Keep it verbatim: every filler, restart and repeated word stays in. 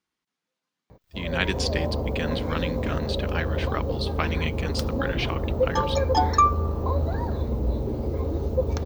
The United States begins running guns to Irish rebels fighting against the British occupiers.